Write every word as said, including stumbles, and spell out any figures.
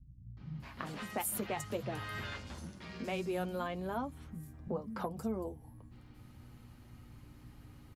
and set to get bigger. Maybe online love will conquer all.